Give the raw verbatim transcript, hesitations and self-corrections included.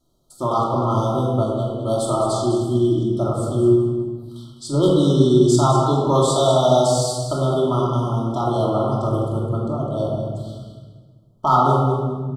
setelah kemarin banyak bahas soal C V, interview. Sebenarnya di satu proses penerimaan karyawan atau rekrutmen itu ada paling